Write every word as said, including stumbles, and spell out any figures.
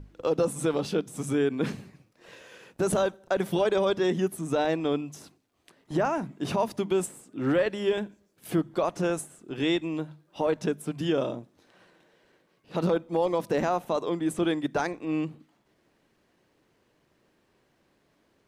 Und das ist immer schön zu sehen. Deshalb eine Freude, heute hier zu sein. Und ja, ich hoffe, du bist ready für Gottes Reden heute zu dir. Ich hatte heute Morgen auf der Herfahrt irgendwie so den Gedanken,